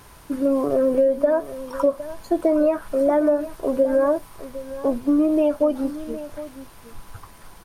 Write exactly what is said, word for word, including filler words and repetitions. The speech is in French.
Le D pour soutenir l'amendement numéro dix-huit.